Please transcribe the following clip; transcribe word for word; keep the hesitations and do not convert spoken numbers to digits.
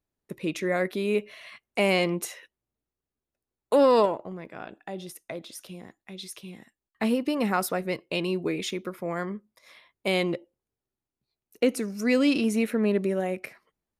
the patriarchy, and oh, oh my god, I just I just can't. I just can't. I hate being a housewife in any way, shape, or form, and it's really easy for me to be like,